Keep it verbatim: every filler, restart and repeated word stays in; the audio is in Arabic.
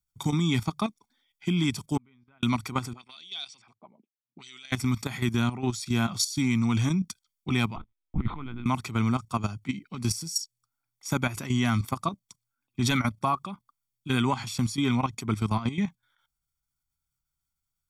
حكومية فقط هي اللي تقوم بإنزال المركبات الفضائية على سطح القمر، وهي الولايات المتحدة، روسيا، الصين والهند واليابان. ويكون لدى المركبة الملقبة بأوديسيس سبعة أيام فقط لجمع الطاقة للألواح الشمسية المركبة الفضائية